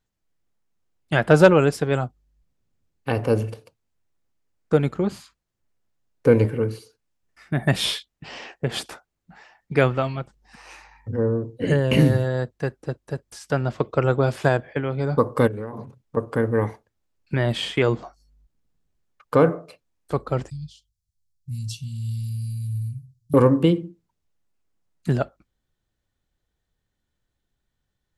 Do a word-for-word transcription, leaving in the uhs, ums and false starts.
اعتزل ولا لسه بيلعب؟ اعتزل. توني كروس. توني كروس. ماشي. قشطة. جامدة عامة. آه، أه... تت- تت- تت- استنى افكر لك بقى في لعب حلوة كده. فكر براحتك، فكر براحتك. ماشي يلا. فكرت. فكرت ماشي. ماشي. أوروبي. لا.